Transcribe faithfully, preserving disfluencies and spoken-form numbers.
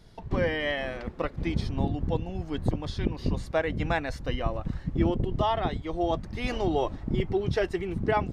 Практично лупанув цю машину, що спереді мене стояла. І от удара його откинуло, і виходить він прям